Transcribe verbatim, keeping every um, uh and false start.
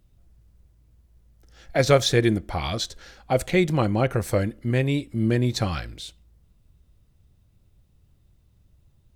As I've said in the past, I've keyed my microphone many, many times.